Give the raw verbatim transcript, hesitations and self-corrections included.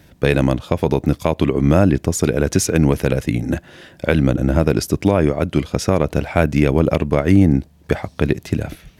بينما انخفضت نقاط العمال لتصل إلى تسعة وثلاثين، علما أن هذا الاستطلاع يعد الخسارة الحادية والأربعين بحق الائتلاف.